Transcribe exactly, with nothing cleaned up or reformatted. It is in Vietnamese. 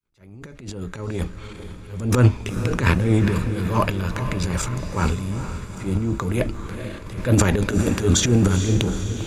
tránh các cái giờ cao điểm, vân vân. Thì tất cả đây được gọi là các cái giải pháp quản lý phía nhu cầu điện thì cần phải được thực hiện thường xuyên và liên tục.